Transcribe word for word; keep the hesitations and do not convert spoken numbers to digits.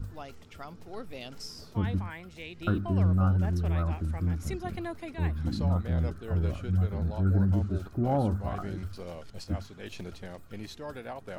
like Trump or Vance. I find J D tolerable. That's what I got from it. Seems like an okay guy. I saw a man up there that should have been a lot more humble by surviving his uh, assassination attempt, and he started out that